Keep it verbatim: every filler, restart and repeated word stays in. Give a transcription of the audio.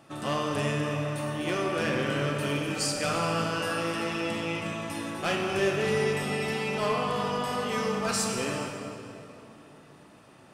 All in your air blue sky, I'm living on your west wind.